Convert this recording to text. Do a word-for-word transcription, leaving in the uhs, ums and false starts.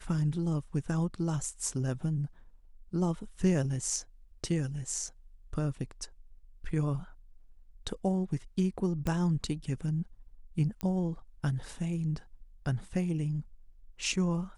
find love without lust's leaven, love fearless, tearless, perfect, pure, to all with equal bounty given, in all unfeigned, unfailing, sure,